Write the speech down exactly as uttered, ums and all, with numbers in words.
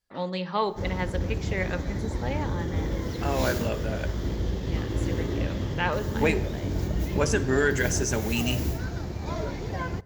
Only Hope, and it has a picture of Princess Leia on it. Oh, I love that. Yeah, it's super cute. That was my Wait, highlight. wasn't Brewer dressed as a weenie?